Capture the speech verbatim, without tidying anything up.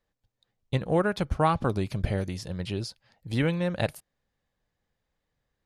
In order to properly compare these images, viewing them at